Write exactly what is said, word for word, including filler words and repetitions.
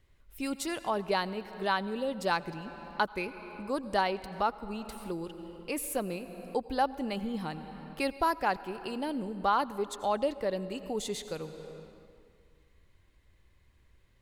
Future organic ਗ੍ਰੈਨਿਊਲਰ jaggery ਅਤੇ GoodDiet buckwheat flour ਇਸ ਸਮੇਂ ਉਪਲੱਬਧ ਨਹੀਂ ਹਨ, ਕਿਰਪਾ ਕਰਕੇ ਇਹਨਾਂ ਨੂੰ ਬਾਅਦ ਵਿੱਚ ਆਰਡਰ ਕਰਨ ਦੀ ਕੋਸ਼ਿਸ਼ ਕਰੋ।